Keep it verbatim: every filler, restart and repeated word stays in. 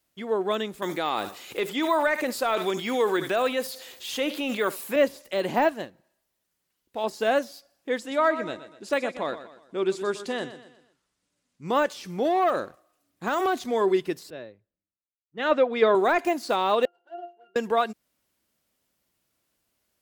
You were running from God. If you were reconciled when you were rebellious, shaking your fist at heaven, Paul says, here's the argument, the second part. Notice verse ten. Much more. How much more we could say? Now that we are reconciled, been brought